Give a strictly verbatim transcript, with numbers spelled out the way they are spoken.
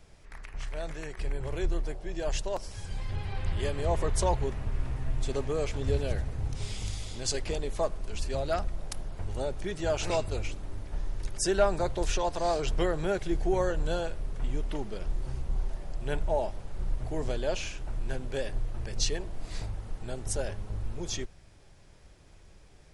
Shpendi, kemi vërritur tek pyetja shtatë. Jemi afër cakut që të bëhesh milioner. Nëse keni fat, është fjala. Dhe pyetja shtatë është: cila nga këto fshatra është bërë më klikuar në YouTube? Nën A, kurve lesh, nën B, peqin, nën C, muçi